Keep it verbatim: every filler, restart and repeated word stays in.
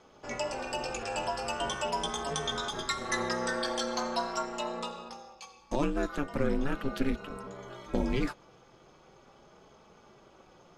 Όλα τα πρωινά του Τρίτου. Ο ήχος